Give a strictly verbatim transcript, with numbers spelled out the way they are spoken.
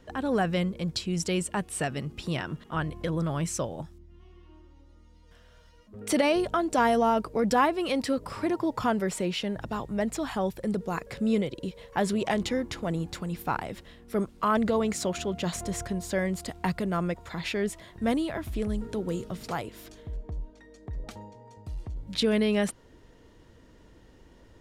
at eleven and Tuesdays at seven p m on Illinois Soul. Today on Dialogue, we're diving into a critical conversation about mental health in the Black community as we enter twenty twenty-five. From ongoing social justice concerns to economic pressures, many are feeling the weight of life. Joining us